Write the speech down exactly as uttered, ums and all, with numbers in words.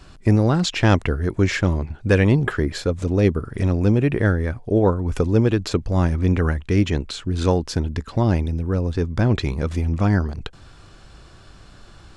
In the last chapter, it was shown that an increase of the labor in a limited area or with a limited supply of indirect agents results in a decline in the relative bounty of the environment.